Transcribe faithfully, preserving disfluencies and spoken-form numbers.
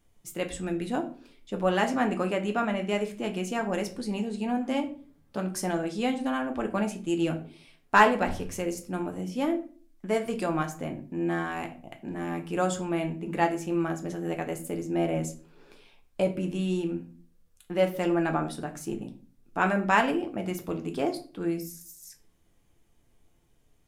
στρέψουμε πίσω. Και πολλά σημαντικό, γιατί είπαμε είναι διαδικτυακές οι αγορές που συνήθως γίνονται των ξενοδοχείων και των αεροπορικών εισιτήριων. Πάλι υπάρχει εξαίρεση στην νομοθεσία. Δεν δικαιούμαστε να, να ακυρώσουμε την κράτησή μας μέσα σε δεκατέσσερις μέρες επειδή δεν θέλουμε να πάμε στο ταξίδι. Πάμε πάλι με τις πολιτικές του